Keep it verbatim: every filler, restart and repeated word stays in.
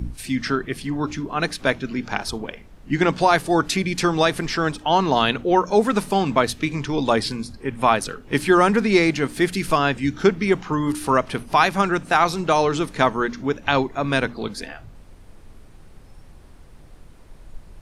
future if you were to unexpectedly pass away. You can apply for T D Term Life Insurance online or over the phone by speaking to a licensed advisor. If you're under the age of fifty-five, you could be approved for up to five hundred thousand dollars of coverage without a medical exam.